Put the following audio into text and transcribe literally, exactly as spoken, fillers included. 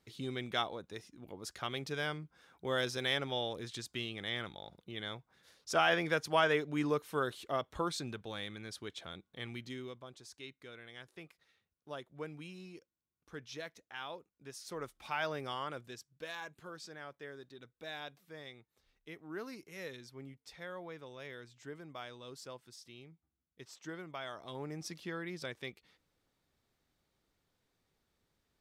a human got what the what was coming to them, whereas an animal is just being an animal, you know. So I think that's why they we look for a, a person to blame in this witch hunt, and we do a bunch of scapegoating. I think like when we project out this sort of piling on of this bad person out there that did a bad thing, it really is, when you tear away the layers, driven by low self-esteem. It's driven by our own insecurities. I think